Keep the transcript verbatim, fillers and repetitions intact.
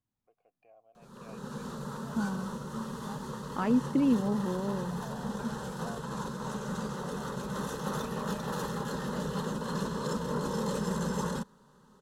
हाँ आइसक्रीम, ओहो।